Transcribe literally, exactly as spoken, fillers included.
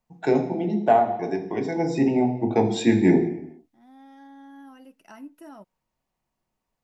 o campo militar, para depois elas irem para o campo civil. Ah, olha, que- ah, então.